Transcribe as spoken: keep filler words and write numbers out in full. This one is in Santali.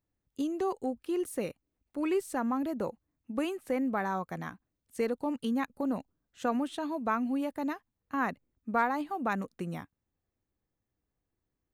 ᱤᱧ ᱫᱚ ᱩᱠᱤᱞ ᱥᱮ ᱯᱩᱞᱤᱥ ᱥᱟᱢᱟᱝ ᱨᱮᱫᱚ ᱵᱟᱹᱧ ᱥᱮᱱ ᱵᱟᱲᱟᱣ ᱟᱠᱟᱱᱟ᱾ ᱥᱮᱨᱚᱠᱚᱢ ᱤᱧᱟᱹᱜ ᱠᱳᱱᱳ ᱥᱚᱢᱚᱥᱥᱟ ᱦᱚᱸ ᱵᱟᱝ ᱦᱩᱭ ᱟᱠᱟᱱᱟ ᱟᱨ ᱵᱟᱲᱟᱭ ᱦᱚᱸ ᱵᱟᱹᱱᱩᱜ ᱛᱤᱧᱟ᱾